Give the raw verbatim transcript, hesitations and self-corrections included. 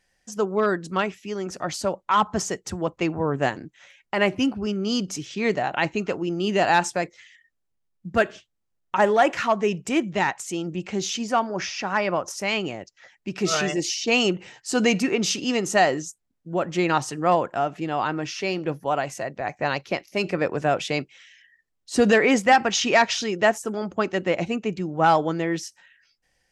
the words, my feelings are so opposite to what they were then. And I think we need to hear that. I think that we need that aspect. But I like how they did that scene because she's almost shy about saying it because right. she's ashamed. So they do. And she even says what Jane Austen wrote of, you know, I'm ashamed of what I said back then. I can't think of it without shame. So there is that. But she actually, that's the one point that they, I think they do well when there's,